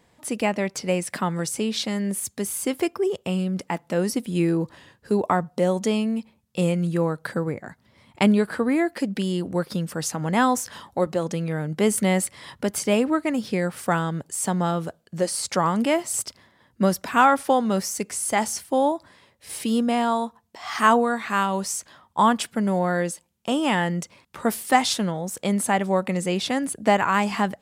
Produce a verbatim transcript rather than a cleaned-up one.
together today's conversations specifically aimed at those of you who are building in your career. And your career could be working for someone else or building your own business. But today we're going to hear from some of the strongest, most powerful, most successful female powerhouse entrepreneurs and professionals inside of organizations that I have